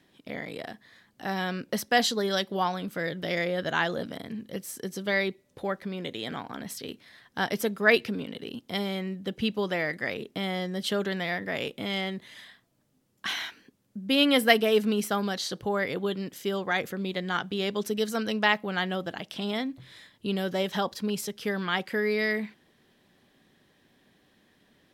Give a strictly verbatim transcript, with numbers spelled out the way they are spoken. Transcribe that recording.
area, um, especially like Wallingford, the area that I live in. It's it's a very poor community, in all honesty. Uh, it's a great community, and the people there are great, and the children there are great. And being as they gave me so much support, it wouldn't feel right for me to not be able to give something back when I know that I can. You know, they've helped me secure my career